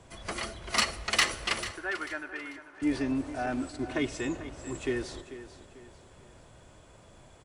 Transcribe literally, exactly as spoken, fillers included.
Today we're going to be using um, some casing, which is